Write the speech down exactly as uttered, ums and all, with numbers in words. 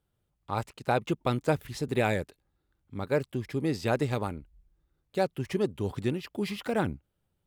اتھ کتابہ چھ پنژہ فی صد رعایت مگر تُہۍ چھو مےٚ زیادٕ ہیوان۔ کیٛاہ تُہۍ چھو مےٚ دھوکہ دنٕچ کوٗشش کران؟